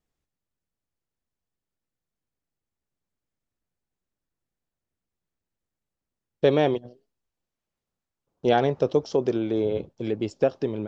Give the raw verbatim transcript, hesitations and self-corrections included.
تمام. يعني يعني انت تقصد اللي اللي بيستخدم